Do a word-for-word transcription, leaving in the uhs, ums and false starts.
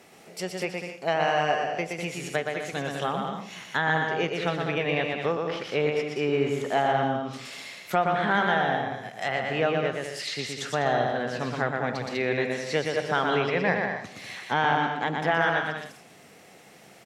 Just to, uh, this piece is about six minutes long, and it's from the beginning of the book. It is um, from Hannah, uh, the youngest, she's twelve, and it's from her point of view, and it's just a family dinner. Um, and Dan